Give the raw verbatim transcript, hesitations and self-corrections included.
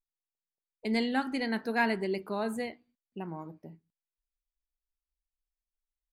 E nell'ordine naturale delle cose, la morte.